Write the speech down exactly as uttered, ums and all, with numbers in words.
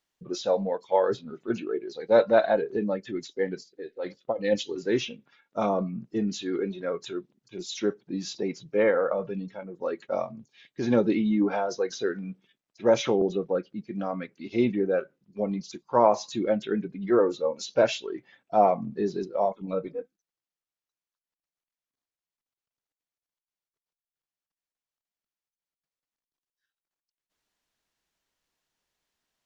to sell more cars and refrigerators like that that added in like to expand its it, like financialization um into and you know to to strip these states bare of any kind of like um because you know the E U has like certain thresholds of like economic behavior that one needs to cross to enter into the Eurozone especially um is is often levied at.